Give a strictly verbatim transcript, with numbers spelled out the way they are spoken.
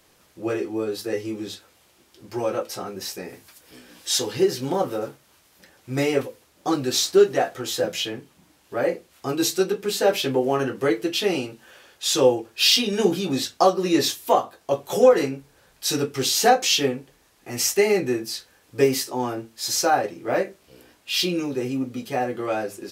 what it was that he was brought up to understand. So his mother may have understood that perception, right? Understood the perception, but wanted to break the chain. So she knew he was ugly as fuck according to the perception and standards based on society, right? She knew that he would be categorized as